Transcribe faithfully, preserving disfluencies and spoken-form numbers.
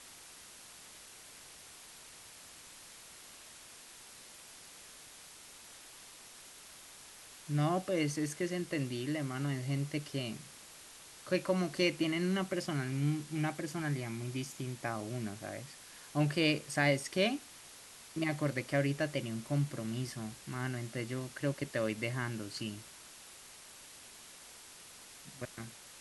No, pues es que es entendible, mano. Es gente que, que como que tienen una personal, una personalidad muy distinta a uno, ¿sabes? Aunque, ¿sabes qué? Me acordé que ahorita tenía un compromiso, mano. Entonces yo creo que te voy dejando, sí. Bueno.